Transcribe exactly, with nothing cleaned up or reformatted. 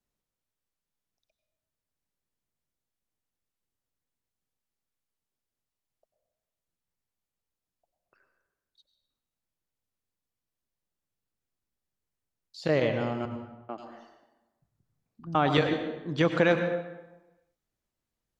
Sí, no, no, no. No, yo, yo creo,